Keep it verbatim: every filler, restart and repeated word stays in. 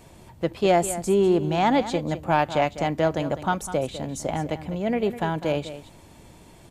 The P S D managing the project and building the pump stations, and the Community Foundation